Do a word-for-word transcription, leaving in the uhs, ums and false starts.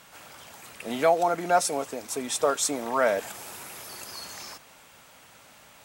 And you don't want to be messing with it until you start seeing red.